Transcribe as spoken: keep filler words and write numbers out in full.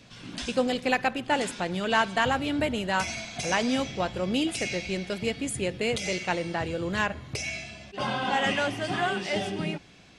y con el que la capital española da la bienvenida al año cuatro mil setecientos diecisiete del calendario lunar. Para nosotros es muy